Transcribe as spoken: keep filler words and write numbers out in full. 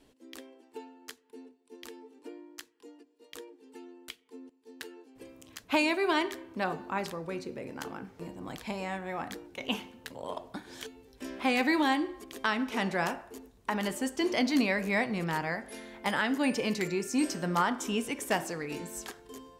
Hey everyone. No, eyes were way too big in that one. Yeah, I'm like, hey everyone. Okay. Hey everyone, I'm Kendra. I'm an assistant engineer here at NewMatter, and I'm going to introduce you to the ModTease accessories.